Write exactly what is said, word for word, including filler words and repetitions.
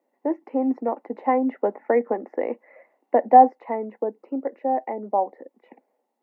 This tends not to change with frequency, but does change with temperature and voltage.